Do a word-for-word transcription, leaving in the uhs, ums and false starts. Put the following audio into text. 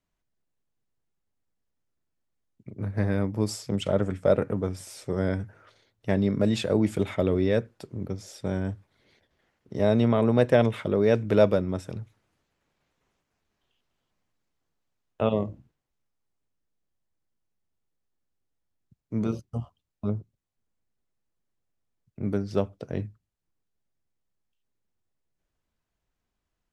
بص، مش عارف الفرق، بس آه، يعني ماليش قوي في الحلويات، بس آه، يعني معلوماتي عن الحلويات بلبن مثلا. اه، بالظبط. بالظبط، ايوه.